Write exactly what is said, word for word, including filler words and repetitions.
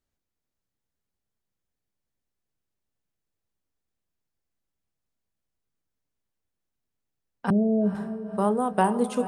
Valla ben de çok